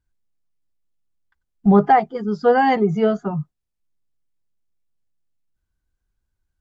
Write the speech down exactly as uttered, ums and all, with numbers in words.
Bota, es que eso suena delicioso.